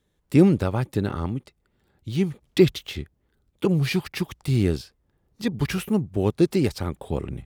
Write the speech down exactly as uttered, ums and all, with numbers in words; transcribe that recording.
تِم دوا دِنہٕ آمٕتۍ یم ٹیٹھۍ چھِ تہٕ مُشُک چھُکھ تیز ز بہٕ چھُس نہٕ بوتلہٕ تہِ یژھان کھولنہِ۔